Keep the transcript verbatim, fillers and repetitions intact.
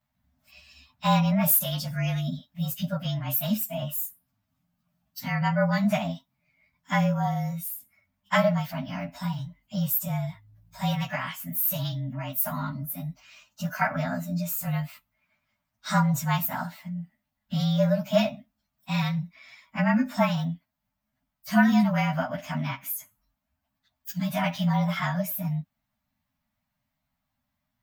And in this stage of really these people being my safe space, I remember one day I was out in my front yard playing. I used to play in the grass and sing, write songs, and do cartwheels and just sort of hum to myself and be a little kid. And I remember playing, totally unaware of what would come next. My dad came out of the house and